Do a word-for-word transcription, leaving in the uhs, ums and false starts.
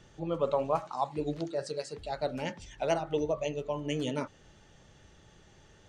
मैं बताऊंगा आप लोगों को कैसे कैसे क्या करना है। अगर आप लोगों का बैंक अकाउंट नहीं है ना